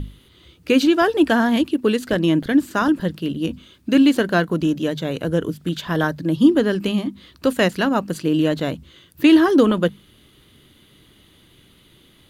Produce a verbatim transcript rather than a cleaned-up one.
केजरीवाल ने कहा है कि पुलिस का नियंत्रण साल भर के लिए दिल्ली सरकार को दे दिया जाए। अगर उस बीच हालात नहीं बदलते हैं तो फैसला वापस ले लिया जाए। फिलहाल दोनों बच्चे